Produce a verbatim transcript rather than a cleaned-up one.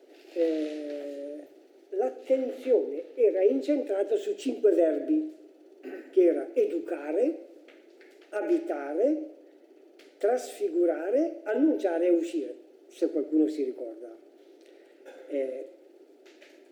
eh, l'attenzione era incentrata su cinque verbi, che era educare, abitare, trasfigurare, annunciare e uscire, se qualcuno si ricorda. Eh,